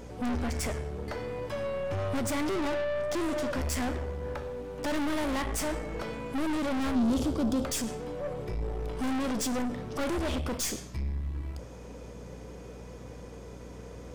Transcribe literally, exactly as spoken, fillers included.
मन पर्छ। म जान्दिनँ के लेखेको छ, तर मलाई लाग्छ म मेरो नाम लेखेको देख्छु। म मेरो जीवन पढिरहेको छु।